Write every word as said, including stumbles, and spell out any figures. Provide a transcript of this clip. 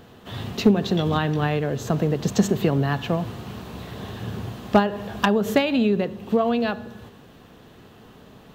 too much in the limelight or something that just doesn't feel natural. But I will say to you that growing up